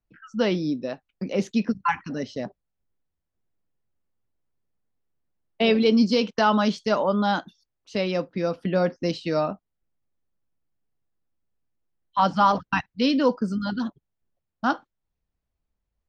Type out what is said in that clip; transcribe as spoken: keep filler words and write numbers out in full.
Kız da iyiydi. Eski kız arkadaşı. Evlenecekti ama işte ona şey yapıyor, flörtleşiyor. Hazal neydi o kızın adı? Ha?